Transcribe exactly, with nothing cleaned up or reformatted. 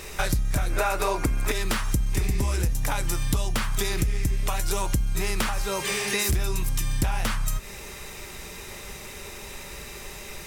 Когда долго тем, тем более, когда долго тем, поджог, тем, поджог, тем, сделан в Китае.